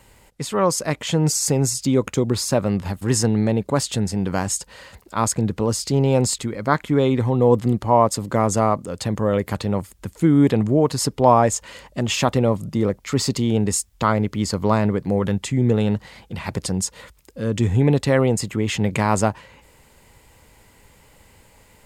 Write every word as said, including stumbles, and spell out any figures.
Israel's actions since the October seventh have risen many questions in the West, asking the Palestinians to evacuate whole northern parts of Gaza, temporarily cutting off the food and water supplies, and shutting off the electricity in this tiny piece of land with more than two million inhabitants. Uh, the humanitarian situation in Gaza